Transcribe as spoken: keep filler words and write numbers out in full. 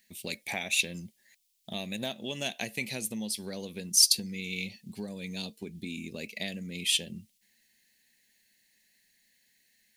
like passion. Um, and that one that I think has the most relevance to me growing up would be like animation.